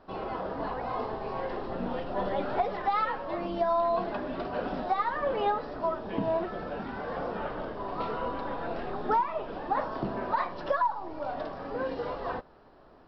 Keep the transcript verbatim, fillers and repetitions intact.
Is that real? Is that a real scorpion? Wait, let's let's go.